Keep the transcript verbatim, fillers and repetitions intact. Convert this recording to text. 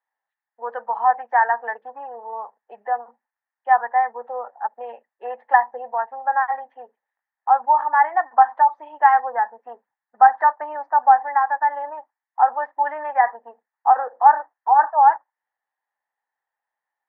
वो तो बहुत ही चालाक लड़की थी। वो एकदम क्या बताए, वो तो अपने एट्थ क्लास से ही बॉयफ्रेंड बना ली थी और वो हमारे ना बस स्टॉप से ही गायब हो जाती थी। बस स्टॉप पे ही उसका बॉयफ्रेंड आता था लेने और वो स्कूल ही नहीं जाती थी। और और और तो और